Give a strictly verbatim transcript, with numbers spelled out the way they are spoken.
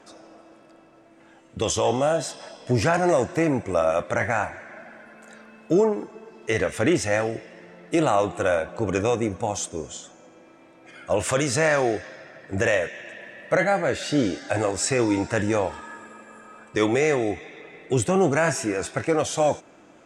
Dos homes pujaren al temple a pregar. Un era fariseu i l'altre cobrador d'impostos. El fariseu, dret, pregava així en el seu interior: Déu meu, us dono gràcies perquè no sóc